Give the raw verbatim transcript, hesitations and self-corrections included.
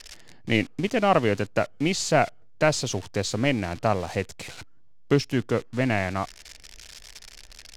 Niin miten arvioit, että missä tässä suhteessa mennään tällä hetkellä? Pystyykö Venäjänä